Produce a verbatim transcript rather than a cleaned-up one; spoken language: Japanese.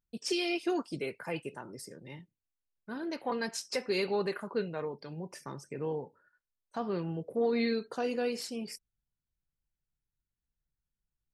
一英表記で書いてたんですよね。なんでこんなちっちゃく英語で書くんだろうって思ってたんですけど、多分もうこういう海外進出